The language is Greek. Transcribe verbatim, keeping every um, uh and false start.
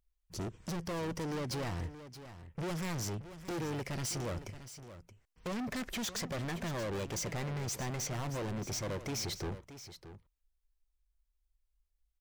για το o.gr. Διαβάζει η Ρούλη Καρασιλιώτη. Εάν κάποιος ξεπερνά τα όρια και σε κάνει να αισθάνεσαι άβολα με τις ερωτήσεις του,